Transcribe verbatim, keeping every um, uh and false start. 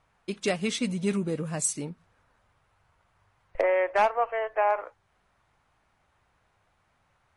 یک جهش دیگه روبرو هستیم. در واقع در